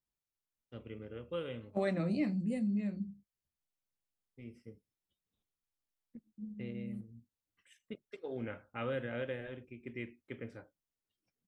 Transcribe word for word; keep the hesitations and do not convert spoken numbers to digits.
La primera, después vemos. Bueno, bien, bien, bien. Sí, sí. Eh, Mm, te- tengo una. A ver, a ver, a ver qué, qué, te- qué pensás.